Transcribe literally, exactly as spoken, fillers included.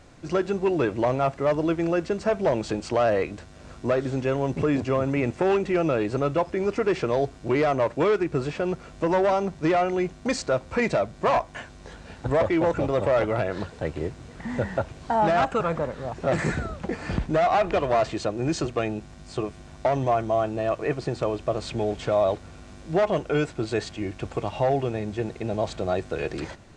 This legend will live long after other living legends have long since lagged. Ladies and gentlemen, please join me in falling to your knees and adopting the traditional "we are not worthy" position for the one, the only, Mister Peter Brock. Brocky, welcome to the program. Thank you. oh, now, I thought I got it right. Now, I've got to ask you something. This has been sort of on my mind now ever since I was but a small child. What on earth possessed you to put a Holden engine in an Austin A thirty?